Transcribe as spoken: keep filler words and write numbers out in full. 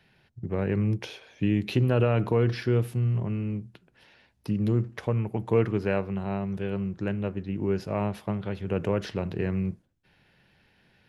Über eben, wie Kinder da Gold schürfen und die null Tonnen Goldreserven haben, während Länder wie die U S A, Frankreich oder Deutschland eben